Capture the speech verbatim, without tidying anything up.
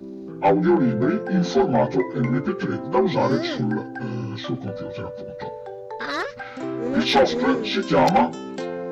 audiolibri in formato emme pi tre da usare sul, eh, sul computer, appunto. Il software si chiama